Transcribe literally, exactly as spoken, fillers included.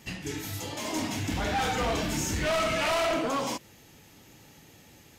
I have drugs. Go, go!